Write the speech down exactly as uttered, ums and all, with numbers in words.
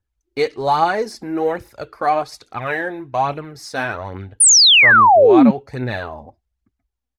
It lies north across Iron Bottom Sound from Guadalcanal.